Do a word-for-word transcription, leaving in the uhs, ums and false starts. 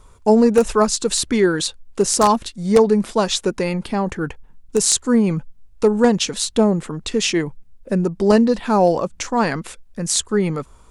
Only the thrust of spears, the soft, yielding flesh that they encountered, the scream, the wrench of stone from tissue, and the blended howl of triumph and scream of